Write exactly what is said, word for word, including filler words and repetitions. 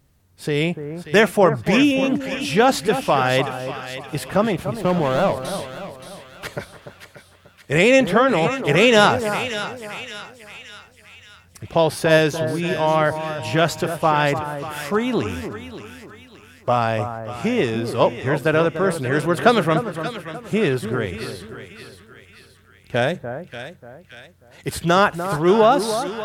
See? See? Therefore, Therefore, being, being justified, justified is coming from coming somewhere else. else. It ain't internal. It ain't us. Paul says we are justified freely by His, oh, here's that other person. Here's where it's coming from. His grace. Okay? It's not through us.